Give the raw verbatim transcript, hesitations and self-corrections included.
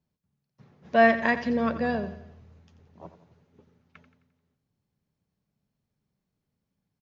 But I cannot go.